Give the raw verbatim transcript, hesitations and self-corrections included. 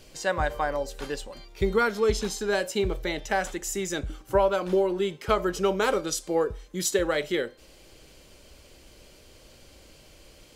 semifinals for this one. Congratulations to that team. A fantastic season. For all that more league coverage, no matter the sport, you stay right here.